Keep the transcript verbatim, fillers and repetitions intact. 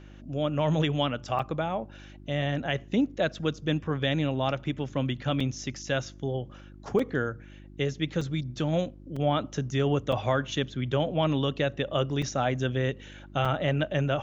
want, normally want to talk about. And I think that's what's been preventing a lot of people from becoming successful quicker, is because we don't want to deal with the hardships. We don't want to look at the ugly sides of it. Uh, and, and the